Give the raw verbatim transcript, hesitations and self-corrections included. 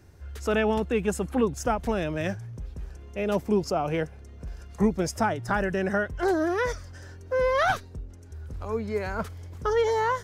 So they won't think it's a fluke. Stop playing, man. Ain't no flukes out here. Grouping's tight, tighter than her. Uh, uh. Oh yeah. Oh yeah.